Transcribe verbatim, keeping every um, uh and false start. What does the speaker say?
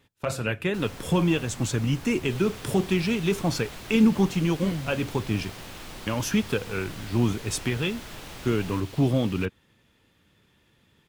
face à laquelle notre première responsabilité est de protéger les Français. Et nous continuerons mmh. à les protéger. Mais ensuite, euh, j'ose espérer que dans le courant de la